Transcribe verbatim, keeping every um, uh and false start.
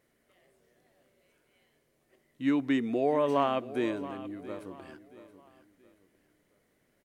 You'll be more alive then than you've ever been.